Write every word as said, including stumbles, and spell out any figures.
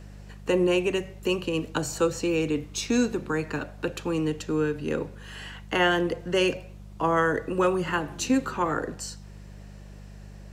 the negative thinking associated to the breakup between the two of you. And they are, when we have two cards,